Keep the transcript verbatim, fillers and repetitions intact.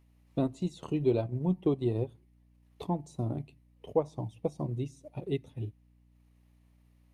vingt-six rue de la Moutaudière, trente-cinq, trois cent soixante-dix à Étrelles